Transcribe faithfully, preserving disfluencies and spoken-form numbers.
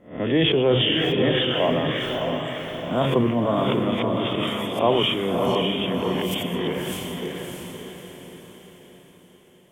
Dzieje się rzecz niesłychana. Miasto wygląda na to, stało się